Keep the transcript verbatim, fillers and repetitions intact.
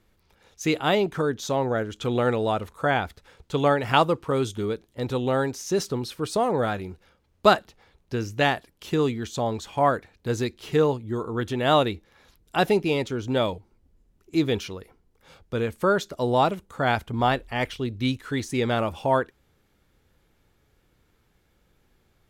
See, I encourage songwriters to learn a lot of craft, to learn how the pros do it, and to learn systems for songwriting. But does that kill your song's heart? Does it kill your originality? I think the answer is no, eventually. But at first, a lot of craft might actually decrease the amount of heart